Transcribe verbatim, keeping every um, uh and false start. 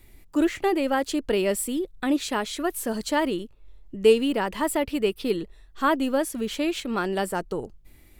कृष्णदेवाची प्रेयसी आणि शाश्वत सहचारी देवी राधासाठी देखील हा दिवस विशेष मानला जातो.